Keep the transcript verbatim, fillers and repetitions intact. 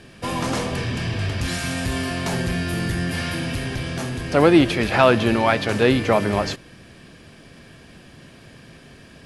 So whether you choose halogen or H I D driving lights